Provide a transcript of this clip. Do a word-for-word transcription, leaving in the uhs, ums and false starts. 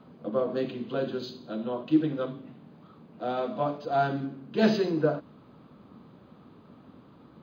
about making pledges and not keeping them. Uh, but I'm guessing that